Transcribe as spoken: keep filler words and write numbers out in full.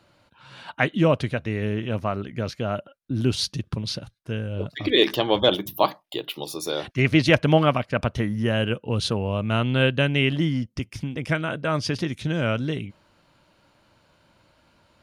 Jag tycker att det är i alla fall ganska lustigt på något sätt. Jag tycker det kan vara väldigt vackert, måste jag säga. Det finns jättemånga vackra partier och så, men den är lite, den kan anses lite knölig.